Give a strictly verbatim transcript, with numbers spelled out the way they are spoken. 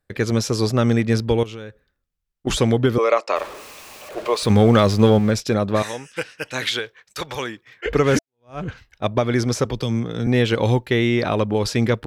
keď sme sa zoznámili dnes, bolo, že už som objavil Ratar. Kúpil som ho u nás v Novom Meste nad Váhom, takže to boli prvé slova a bavili sme sa potom nie že o hokeji alebo o Singapúre,